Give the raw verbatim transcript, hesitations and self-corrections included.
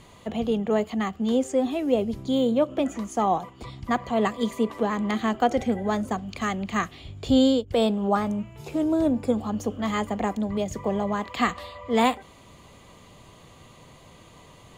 แผ่นดินรวยขนาดนี้ซื้อให้เวียวิกกี้ยกเป็นสินสอดนับถอยหลังอีกสิบวันนะคะก็จะถึงวันสำคัญค่ะที่เป็นวันชื่นมื่นคืนความสุขนะคะสำหรับหนุ่มเวียสุกลวัฒน์ค่ะและ